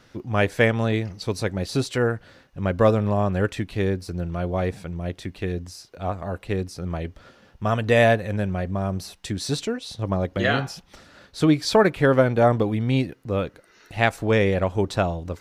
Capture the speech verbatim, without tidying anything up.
My family, so it's like my sister and my brother-in-law and their two kids, and then my wife and my two kids, uh, our kids, and my mom and dad, and then my mom's two sisters, so my like my yeah. aunts. So we sort of caravan down, but we meet like halfway at a hotel the